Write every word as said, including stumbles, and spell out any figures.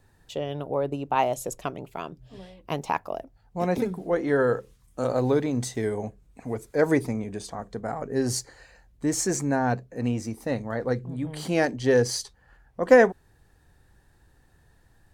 or the bias is coming from, right. and tackle it. Well, and I think what you're uh, alluding to with everything you just talked about is this is not an easy thing, right? Like mm-hmm. you can't just, okay,